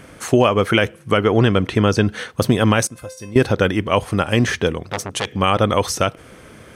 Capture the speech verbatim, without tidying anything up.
vor, aber vielleicht, weil wir ohnehin beim Thema sind, was mich am meisten fasziniert hat, dann eben auch von der Einstellung, dass ein Jack Ma dann auch sagt,